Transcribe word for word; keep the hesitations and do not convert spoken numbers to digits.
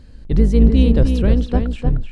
It is indeed a strange doctrine.